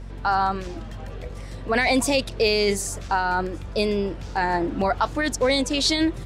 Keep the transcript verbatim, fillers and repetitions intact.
Um, when our intake is um, in uh, more upwards orientation,